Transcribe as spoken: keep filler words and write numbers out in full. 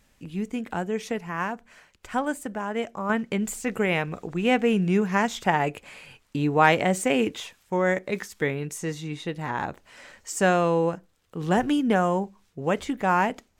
you think others should have, tell us about it on Instagram. We have a new hashtag, E Y S H, for experiences you should have. So let me know what you got